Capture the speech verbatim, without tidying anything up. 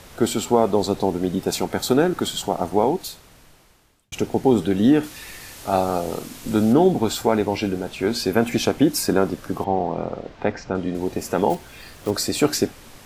que ce soit dans un temps de méditation personnelle, que ce soit à voix haute. Je te propose de lire euh, de nombreuses fois l'évangile de Matthieu. C'est vingt-huit chapitres, c'est l'un des plus grands euh, textes hein, du Nouveau Testament. Donc c'est sûr que c'est